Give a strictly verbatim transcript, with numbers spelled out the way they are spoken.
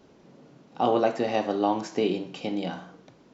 I Would like to Have A Long stay in Kenya